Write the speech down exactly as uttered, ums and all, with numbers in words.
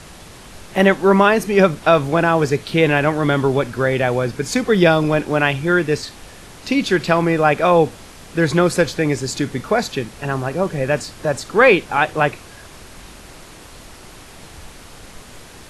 And it reminds me of, of when I was a kid, and I don't remember what grade I was, but super young, when, when I hear this teacher tell me, like, oh, there's no such thing as a stupid question. And I'm like, okay, that's that's great. I like